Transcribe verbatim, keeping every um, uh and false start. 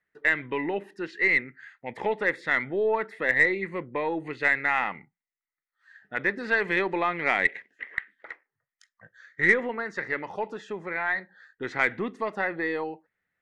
en beloftes in, want God heeft zijn woord verheven boven zijn naam. Nou, dit is even heel belangrijk. Heel veel mensen zeggen, ja, maar God is soeverein, dus hij doet wat hij wil.